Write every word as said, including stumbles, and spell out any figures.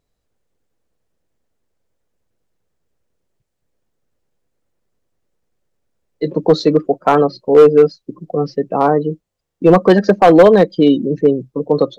Eu não consigo focar nas coisas, fico com ansiedade. E uma coisa que você falou, né, que, enfim, por conta do